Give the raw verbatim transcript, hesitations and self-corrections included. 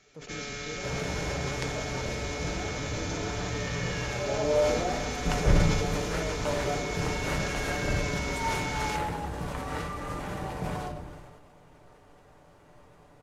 Esto fue lo que quiero.